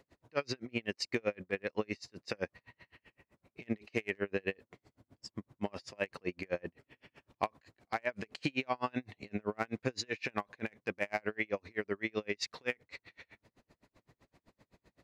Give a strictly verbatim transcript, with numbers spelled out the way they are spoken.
doesn't mean it's good, but at least it's a indicator that it's most likely good. I'll, I have the key on in the run position. I'll connect the battery. You'll hear the relays click.